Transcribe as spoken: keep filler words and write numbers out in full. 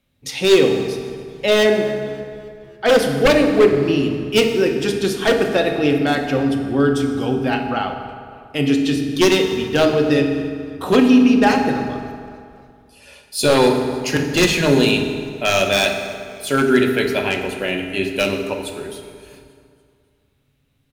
entails, and I guess what it would mean, it, like, just, just hypothetically, if Mac Jones were to go that route and just, just get it, be done with it, could he be back in a month? So traditionally, uh, that surgery to fix the ankle sprain is done with couple screws.